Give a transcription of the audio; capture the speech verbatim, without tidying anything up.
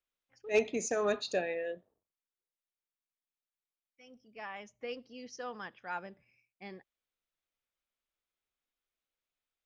Thank you so much, Diane. Thank you, guys. Thank you so much, Robin. And